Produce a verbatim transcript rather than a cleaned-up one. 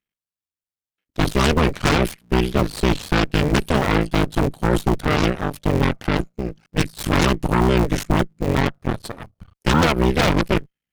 Die Säbelkraft bildet sich seit dem Mittelalter zum großen Teil auf dem markanten, mit zwei Brunnen geschmückten Marktplatz ab. Immer wieder wird